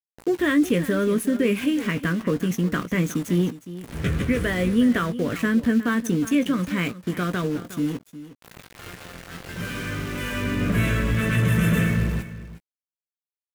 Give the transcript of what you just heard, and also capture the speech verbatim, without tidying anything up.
乌克兰谴责俄罗斯对黑海港口进行导弹袭击。日本樱岛火山喷发警戒状态提高到五级。